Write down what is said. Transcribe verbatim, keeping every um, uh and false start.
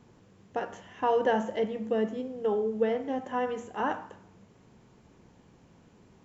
but how does anybody know when their time is up